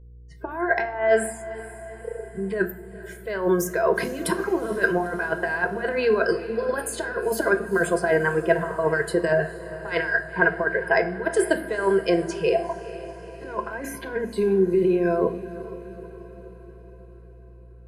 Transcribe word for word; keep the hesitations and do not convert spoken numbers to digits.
As far as the films go, can you talk a little bit more about that? Whether you, well, let's start, we'll start with the commercial side and then we can hop over to the fine art kind of portrait side. What does the film entail? So I started doing video